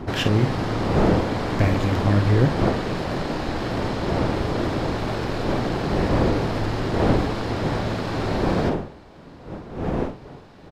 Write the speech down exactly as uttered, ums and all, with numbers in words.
Actually, banking hard here.